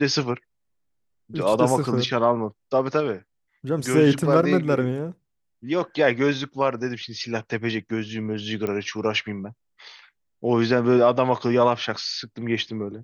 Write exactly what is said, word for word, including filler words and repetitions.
üçte sıfır. Üçte Adam akıllı sıfır. nişan almadı. Tabii tabii. Hocam size Gözlük eğitim var diye. vermediler mi ya? Yok ya, gözlük var dedim, şimdi silah tepecek, gözlüğü mözlüğü kırar, hiç uğraşmayayım ben. O yüzden böyle adam akıllı yalap şak sıktım geçtim böyle.